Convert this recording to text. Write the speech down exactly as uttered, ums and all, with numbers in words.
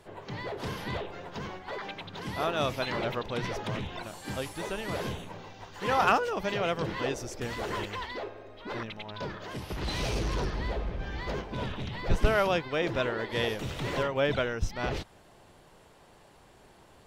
I don't know if anyone ever plays this one. No. Like, does anyone... You know, I don't know if anyone ever plays this game with me anymore. Because there are, like, way better games. There are way better Smash